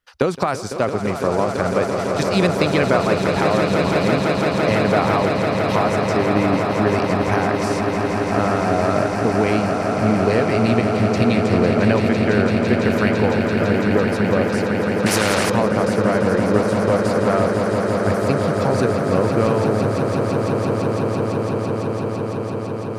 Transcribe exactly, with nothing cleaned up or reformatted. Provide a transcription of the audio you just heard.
Those classes stuck with me for a long time, but just even thinking about like empowering my mind and about how positivity really impacts uh, the way you live and even continue to live. I know Viktor Viktor Frankl, he wrote some books. He's a Holocaust survivor. He wrote some books about, I think he calls it logo.